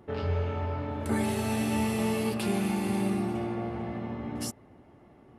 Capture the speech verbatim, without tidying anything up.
breaking.